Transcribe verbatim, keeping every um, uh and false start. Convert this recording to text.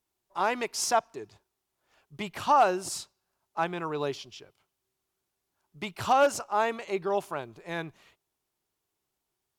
I'm accepted because I'm in a relationship. Because I'm a girlfriend, and